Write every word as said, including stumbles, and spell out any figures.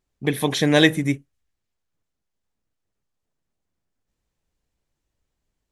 بالفانكشناليتي دي.